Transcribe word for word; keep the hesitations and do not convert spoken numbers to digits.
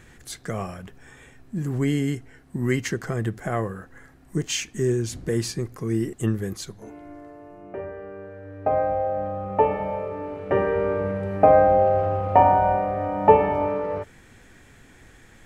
It's God. We reach a kind of power which is basically invincible.